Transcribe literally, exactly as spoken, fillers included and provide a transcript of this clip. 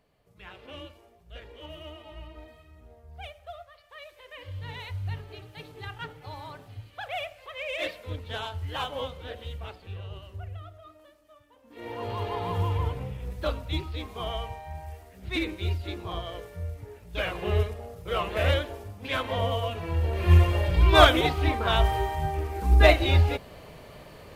Me hablas de tú. Sin duda estáis de verte, perdisteis la razón. ¡Salid, salid! Escucha la voz de mi pasión. La voz de tu pasión. Tontísimo, finísimo, te juro que es mi amor. Monísima, bellísima.